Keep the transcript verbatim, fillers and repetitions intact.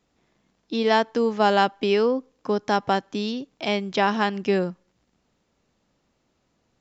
Elattuvalapil Gottipati and Jahangir